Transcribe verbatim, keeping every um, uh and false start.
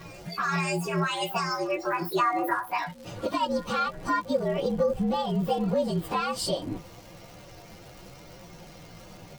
Pause your Y S L and your Balenciagas also. The fanny pack popular in both men's and women's fashion.